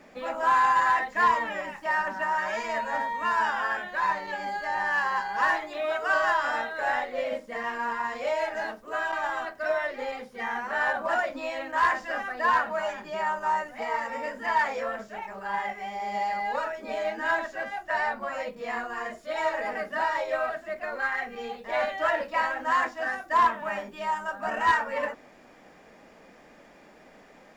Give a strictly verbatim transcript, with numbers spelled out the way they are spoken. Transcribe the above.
Плакалися вже і розплакалися, ані плакалися і розплакалися. Сьогодні наше з тобою діло вверх заюшек лови. Сьогодні наше з тобою діло вверх заюшек лови. Только наше с тобой дело бравый.